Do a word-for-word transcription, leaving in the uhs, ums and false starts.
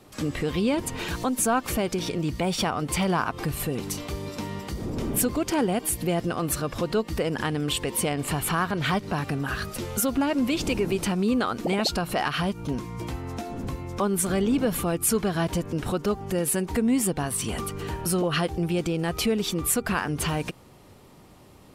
püriert und sorgfältig in die Becher und Teller abgefüllt. Zu guter Letzt werden unsere Produkte in einem speziellen Verfahren haltbar gemacht. So bleiben wichtige Vitamine und Nährstoffe erhalten. Unsere liebevoll zubereiteten Produkte sind gemüsebasiert. So halten wir den natürlichen Zuckeranteil